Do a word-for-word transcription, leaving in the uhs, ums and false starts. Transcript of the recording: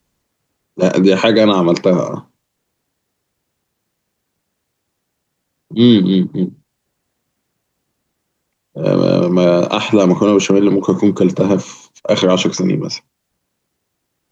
لا دي حاجة أنا عملتها. امم ما ما- أحلى مكرونة بشاميل اللي ممكن أكون كلتها في في آخر عشر سنين مثلا.